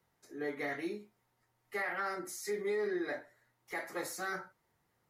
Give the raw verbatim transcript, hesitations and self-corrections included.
Le Gary, quarante-six mille quatre cents.